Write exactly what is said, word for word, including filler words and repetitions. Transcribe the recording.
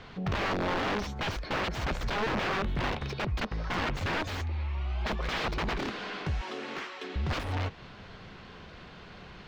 there was this kind of system where in fact it deprives us of creativity.